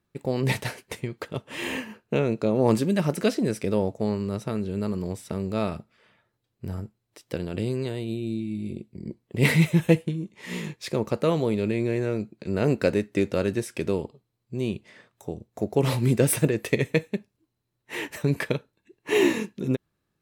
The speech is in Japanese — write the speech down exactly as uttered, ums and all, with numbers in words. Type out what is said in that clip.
へこんでたっていうか、なんかもう自分で恥ずかしいんですけど、こんなさんじゅうななのおっさんが、なんて言ったらいいな、恋愛、恋愛、しかも片思いの恋愛なんなんかでって言うとあれですけど、に、こう、心を乱されて、なんか、